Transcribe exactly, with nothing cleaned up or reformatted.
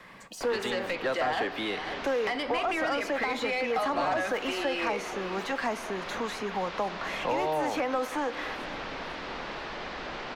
已经要大学毕业。对，我二十二岁大学毕业，差不多二十一岁开始我就开始出席活动，因为之前都是。